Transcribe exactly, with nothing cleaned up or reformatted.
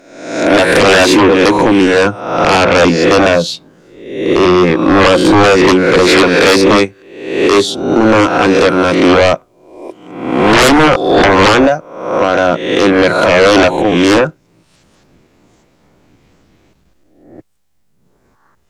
la creación de comida a raíz de las eh, máquinas de impresión tres D es una alternativa buena o mala para el mercado de la comida.